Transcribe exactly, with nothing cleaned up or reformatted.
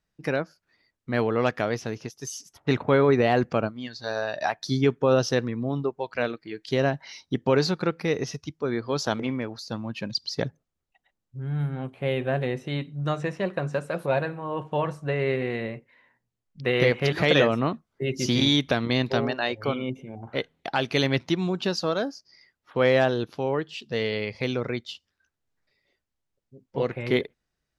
Minecraft me voló la cabeza. Dije, este es, este es el juego ideal para mí. O sea, aquí yo puedo hacer mi mundo, puedo crear lo que yo quiera. Y por eso creo que ese tipo de videojuegos a mí me gustan mucho en especial. Mm, ok, dale, sí. No sé si alcanzaste a jugar el modo Force de, de Que pues, Halo Halo, tres. ¿no? Sí, sí, sí. Sí, también, también Uh, ahí con... buenísimo. eh, al que le metí muchas horas fue al Forge de Halo Reach. Ok, porque